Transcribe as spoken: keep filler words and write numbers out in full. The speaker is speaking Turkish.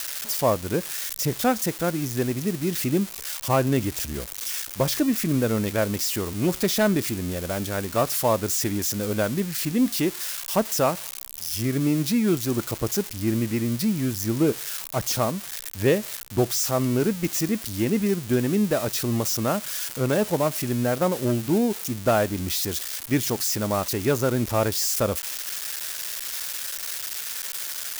Godfather'ı tekrar tekrar izlenebilir bir film haline getiriyor. Başka bir filmden örnek vermek istiyorum. Muhteşem bir film yani bence hani Godfather seviyesinde önemli bir film ki hatta yirminci yüzyılı kapatıp yirmi birinci yüzyılı açan ve doksanları bitirip yeni bir dönemin de açılmasına ön ayak olan filmlerden olduğu iddia edilmiştir. Birçok sinema yazarın, tarihçisi tarafı.